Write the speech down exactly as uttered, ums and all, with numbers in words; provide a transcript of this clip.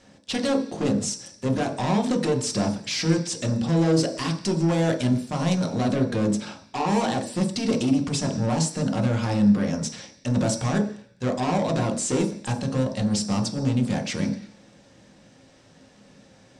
Check out Quince. They've got all the good stuff, shirts and polos, activewear, and fine leather goods, all at fifty to eighty percent less than other high-end brands. And the best part? They're all about safe, ethical, and responsible manufacturing.